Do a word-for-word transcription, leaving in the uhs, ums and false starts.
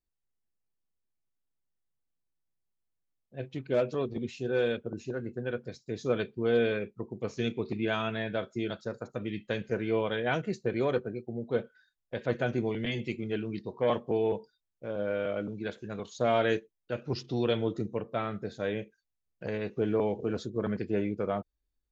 È più che altro di riuscire, per riuscire a difendere te stesso dalle tue preoccupazioni quotidiane, darti una certa stabilità interiore e anche esteriore, perché comunque eh, fai tanti movimenti, quindi allunghi il tuo corpo, eh, allunghi la spina dorsale, la postura è molto importante, sai. Eh, quello, quello sicuramente ti aiuta tanto.